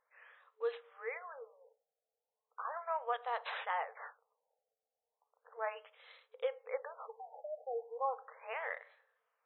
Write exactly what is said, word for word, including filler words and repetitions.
was really, I don't know what that says. Like, it, it basically says you don't care.